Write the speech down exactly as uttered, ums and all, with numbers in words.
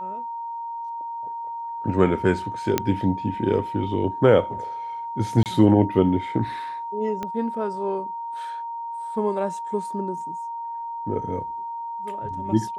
Ich meine, Facebook ist ja definitiv eher für so, naja, ist nicht so notwendig. Nee, ist auf jeden Fall so fünfunddreißig plus mindestens. Ja, ja. So ein Alter machst du